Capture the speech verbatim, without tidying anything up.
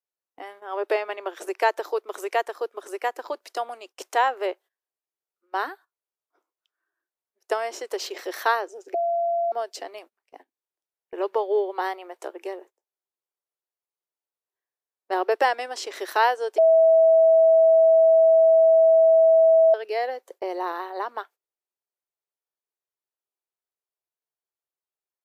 הרבה פעמים אני מחזיקה את החוט, מחזיקה את החוט, מחזיקה את החוט, פתאום הוא נקטע ו... מה? פתאום יש את השכחה הזאת, גם מאוד שנים, כן? ולא ברור מה אני מתרגלת. והרבה פעמים השכחה הזאת היא מתרגלת, אלא למה?